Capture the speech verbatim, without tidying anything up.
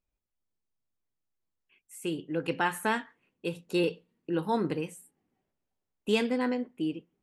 Sí, lo que pasa es que los hombres tienden a mentir